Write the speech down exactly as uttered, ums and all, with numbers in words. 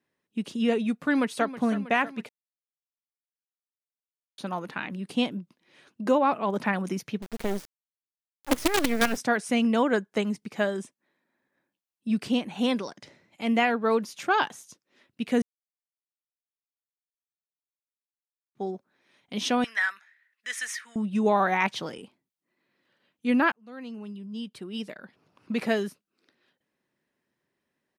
You you, you pretty much start pretty much pulling start back because all the time. You can't go out all the time with these people because like, seriously, you're going to start saying no to things because you can't handle it. And that erodes trust because and showing them this is who you are actually. You're not learning when you need to either because